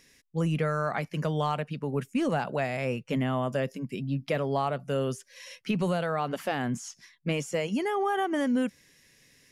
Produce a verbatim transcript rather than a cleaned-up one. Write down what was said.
leader. I think a lot of people would feel that way, you know, although I think that you get a lot of those people that are on the fence may say, you know what, I'm in the mood